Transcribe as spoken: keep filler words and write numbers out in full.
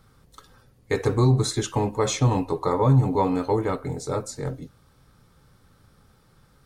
Это было бы слишком упрощенным толкованием главной роли Организации Объединенных Наций.